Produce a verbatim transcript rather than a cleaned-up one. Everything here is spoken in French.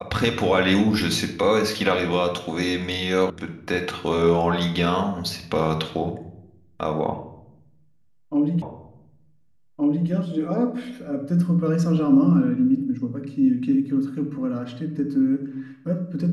Après, pour aller où, je sais pas. Est-ce qu'il arrivera à trouver meilleur, peut-être euh, en Ligue un? On sait pas trop. À voir. En Ligue, en Ligue un, je dis, ah, pff, ah, peut-être au Paris Saint-Germain, à la limite, mais je vois pas qui, qui, qui autre pourrait la racheter. Peut-être euh, ouais, peut-être